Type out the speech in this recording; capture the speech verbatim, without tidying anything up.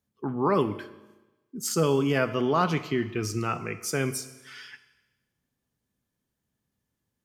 wrote. So yeah, the logic here does not make sense.